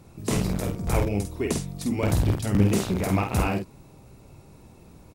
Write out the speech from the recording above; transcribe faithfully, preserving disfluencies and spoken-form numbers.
Just 'cause I won't quit. Too much determination got my eyes